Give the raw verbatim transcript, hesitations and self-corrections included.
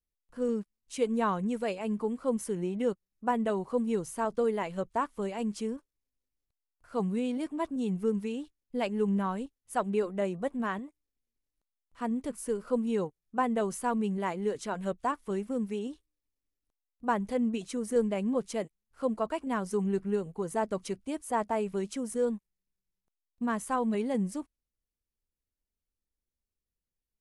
Hừ, chuyện nhỏ như vậy anh cũng không xử lý được, ban đầu không hiểu sao tôi lại hợp tác với anh chứ. Khổng Huy liếc mắt nhìn Vương Vĩ, lạnh lùng nói, giọng điệu đầy bất mãn. Hắn thực sự không hiểu, ban đầu sao mình lại lựa chọn hợp tác với Vương Vĩ. Bản thân bị Chu Dương đánh một trận, không có cách nào dùng lực lượng của gia tộc trực tiếp ra tay với Chu Dương. Mà sau mấy lần giúp